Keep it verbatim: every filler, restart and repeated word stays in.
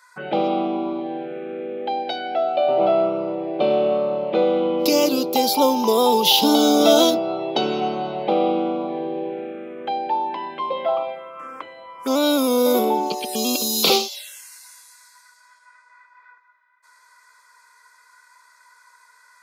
Quero ter slow motion. Mm.